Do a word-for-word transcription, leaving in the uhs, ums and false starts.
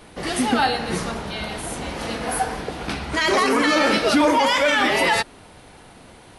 Dios se vale mis cualquier.